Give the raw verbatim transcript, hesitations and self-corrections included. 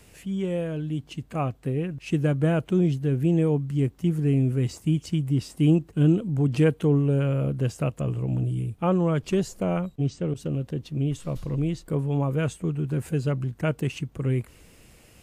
fie licitate și de-abia atunci devine obiectiv de investiții distinct în bugetul de stat al României. Anul acesta, Ministerul Sănătății, ministrul a promis că vom avea studiul de fezabilitate și proiect.